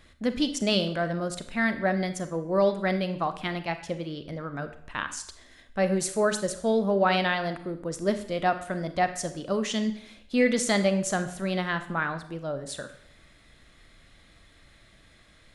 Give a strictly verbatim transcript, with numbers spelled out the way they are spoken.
The peaks named are the most apparent remnants of a world-rending volcanic activity in the remote past, by whose force this whole Hawaiian island group was lifted up from the depths of the ocean, here descending some three and a half miles below the surface.